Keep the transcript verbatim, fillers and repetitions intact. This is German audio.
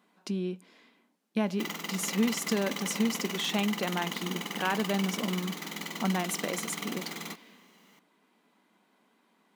die, ja, die, das, höchste, das höchste Geschenk der Magie, gerade wenn es um Online-Spaces geht.